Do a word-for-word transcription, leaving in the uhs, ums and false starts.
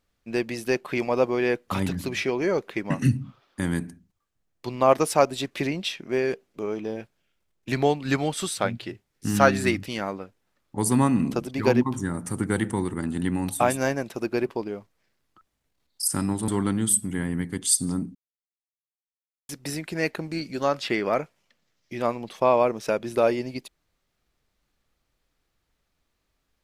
de bizde kıymada böyle katıklı bir Aynen. şey oluyor ya kıyma. Evet. Bunlarda sadece pirinç ve böyle limon limonsuz sanki. Sadece Hmm. zeytinyağlı. O zaman Tadı bir şey garip. olmaz ya. Tadı garip olur bence limonsuz. Aynen aynen tadı garip oluyor. Sen o zaman zorlanıyorsundur ya yemek açısından. Biz- Bizimkine yakın bir Yunan şeyi var. Yunan mutfağı var mesela. Biz daha yeni gittik.